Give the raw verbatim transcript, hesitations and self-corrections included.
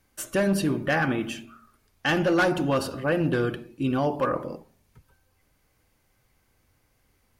Extensive damage, and the light was rendered inoperable.